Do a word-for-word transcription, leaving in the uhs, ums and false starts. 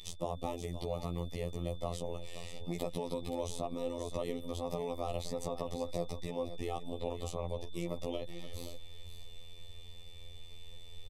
nostaa bändin tuotannon tietylle tasolle. Mitä tuolta on tulossa? Mä en odota, ja nyt mä saatan olla väärässä, sieltä saattaa tulla täyttä timanttia, mutta odotusarvot eivät ole